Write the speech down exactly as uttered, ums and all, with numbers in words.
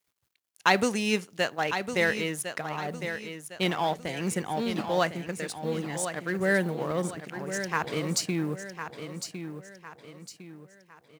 I believe that like believe there is that, God like, there is that, in like, all things, in all people. All I think that there's holiness everywhere in the world. We can always tap into, tap into, tap into, tap into.